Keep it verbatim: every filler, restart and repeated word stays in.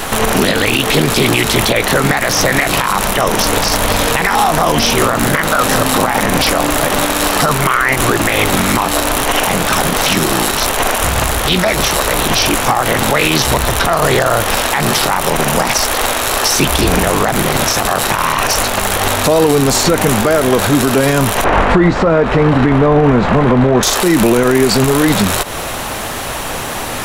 Lily continued to take her medicine at half doses, and although she remembered her grandchildren, her mind remained muddled and confused. Eventually, she parted ways with the courier and traveled west, seeking the remnants of her past. Following the Second Battle of Hoover Dam, Treeside came to be known as one of the more stable areas in the region.